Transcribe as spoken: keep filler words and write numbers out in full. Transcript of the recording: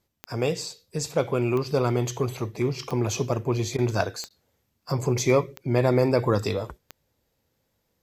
A més, és freqüent l'ús d'elements constructius com les superposicions d'arcs, amb funció merament decorativa.